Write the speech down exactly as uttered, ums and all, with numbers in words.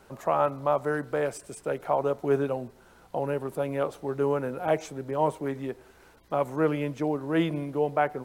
I'm trying my very best to stay caught up with it on, on everything else we're doing. And actually, to be honest with you, I've really enjoyed reading, going back and